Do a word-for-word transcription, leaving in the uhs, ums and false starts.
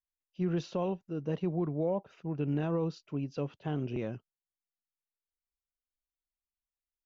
He resolved that he would walk through the narrow streets of Tangier.